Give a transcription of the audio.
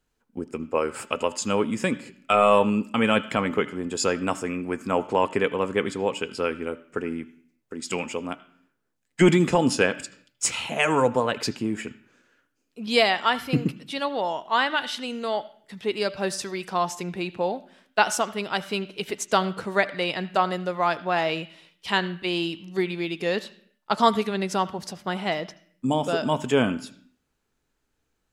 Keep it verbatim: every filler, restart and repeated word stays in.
with them both. I'd love to know what you think. Um, I mean, I'd come in quickly and just say nothing with Noel Clarke in it will ever get me to watch it. So, you know, pretty pretty staunch on that. Good in concept, terrible execution. Yeah, I think, do you know what? I'm actually not completely opposed to recasting people. That's something I think, if it's done correctly and done in the right way, can be really, really good. I can't think of an example off the top of my head. Martha, but... Martha Jones.